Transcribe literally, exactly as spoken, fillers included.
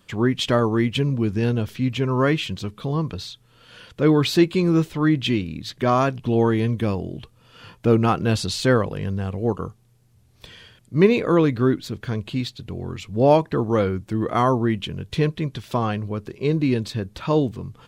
reached our region within a few generations of Columbus. They were seeking the three G's, God, glory, and gold, though not necessarily in that order. Many early groups of conquistadors walked or rode through our region attempting to find what the Indians had told them